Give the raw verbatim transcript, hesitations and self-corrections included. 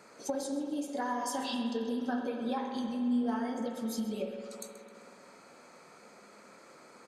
Fue suministrada a sargentos de infantería y de unidades de fusileros.